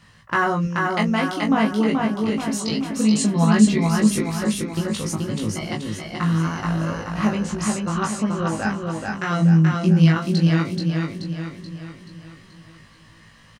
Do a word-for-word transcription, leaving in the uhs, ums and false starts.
Um, um, and making um, my wood more interesting, putting some lime juice or fresh ink or something in there, uh, uh, having some sparkling water um, in the afternoon.